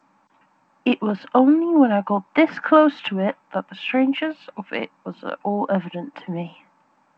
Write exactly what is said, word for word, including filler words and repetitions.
It was only when I got this close to it that the strangeness of it was all evident to me.